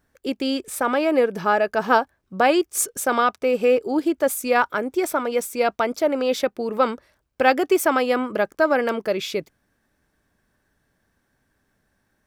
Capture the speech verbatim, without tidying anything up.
इति समयनिर्धारकः बैच्स् समाप्तेः ऊहितस्य अन्त्यसमयस्य पञ्चनिमेषपूर्वं प्रगतिसमयं रक्तवर्णं करिष्यति।